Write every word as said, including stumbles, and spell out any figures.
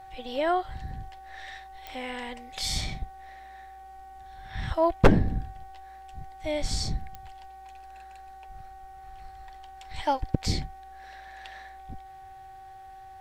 video, and hope this helped.